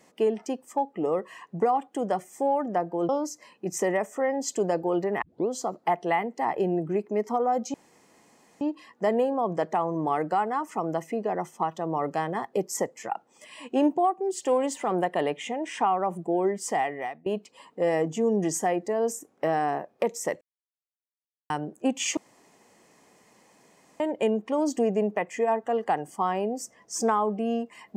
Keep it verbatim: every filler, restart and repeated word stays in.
Celtic folklore brought to the fore the golden. It's a reference to the golden apples of Atlanta in Greek mythology. The name of the town Morgana from the figure of Fata Morgana, et cetera. Important stories from the collection: Shower of Gold, Sad Rabbit, uh, June recitals, uh, et cetera. Um, it shows enclosed within patriarchal confines, Snowy